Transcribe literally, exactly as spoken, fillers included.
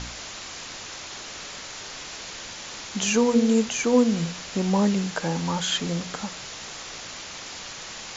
джонни джонни и маленькая машинка